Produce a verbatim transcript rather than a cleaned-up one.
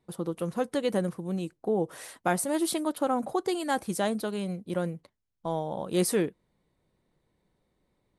저도 좀 설득이 되는 부분이 있고, 말씀해주신 것처럼 코딩이나 디자인적인 이런, 어, 예술,